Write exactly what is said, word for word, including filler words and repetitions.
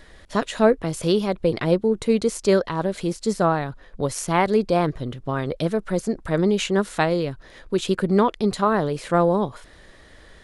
Such hope as he had been able to distill out of his desire was sadly dampened by an ever-present premonition of failure, which he could not entirely throw off.